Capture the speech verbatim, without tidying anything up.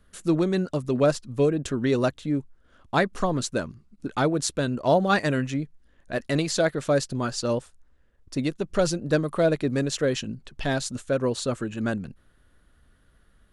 If the women of the West voted to re-elect you, I promised them that I would spend all my energy, at any sacrifice to myself, to get the present Democratic administration to pass the federal suffrage amendment.